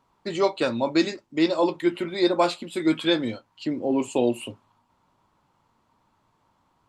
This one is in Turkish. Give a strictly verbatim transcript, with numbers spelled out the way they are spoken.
yokken Mabel'in beni alıp götürdüğü yere başka kimse götüremiyor. Kim olursa olsun.